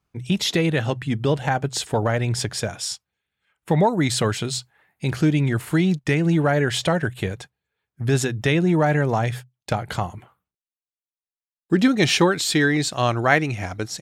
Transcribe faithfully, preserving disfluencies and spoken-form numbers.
each day to help you build habits for writing success. For more resources, including your free Daily Writer Starter Kit, visit daily writer life dot com. We're doing a short series on writing habits,